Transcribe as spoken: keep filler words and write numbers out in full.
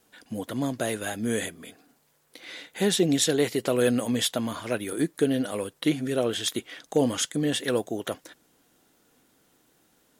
muutamaan päivää myöhemmin. Helsingissä lehtitalojen omistama Radio Ykkönen aloitti virallisesti kolmaskymmenes elokuuta